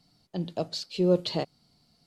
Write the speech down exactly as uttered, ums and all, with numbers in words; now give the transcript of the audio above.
and obscure text.